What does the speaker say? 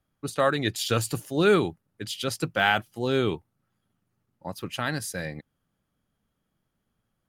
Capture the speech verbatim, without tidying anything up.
was starting. It's just a flu. It's just a bad flu. Well, that's what China's saying.